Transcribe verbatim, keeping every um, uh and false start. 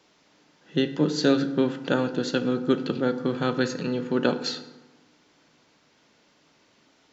He put sales growth down to several good tobacco harvests and new products.